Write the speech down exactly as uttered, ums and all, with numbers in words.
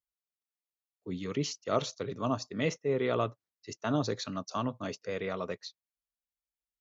Kui jurist ja arst olid vanasti meeste erialad, siis tänaseks on nad saanud naiste erialadeks.